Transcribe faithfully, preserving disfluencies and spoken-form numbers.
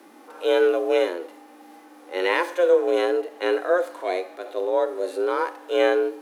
in the wind, and after the wind an earthquake, but the Lord was not in